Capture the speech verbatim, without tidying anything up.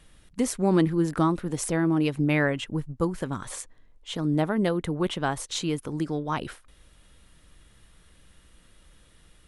This woman who has gone through the ceremony of marriage with both of us shall never know to which of us she is the legal wife.